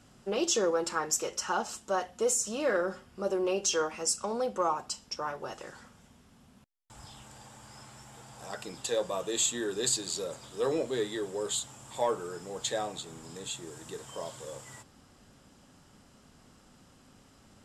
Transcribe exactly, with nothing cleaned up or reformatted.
nature when times get tough, but this year, Mother Nature has only brought dry weather. I can tell by this year, this is uh, there won't be a year worse, harder, and more challenging than this year to get a crop up.